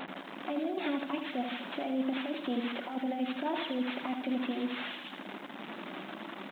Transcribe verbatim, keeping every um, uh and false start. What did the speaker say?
I didn't have access to any facilities to organize grassroots activities.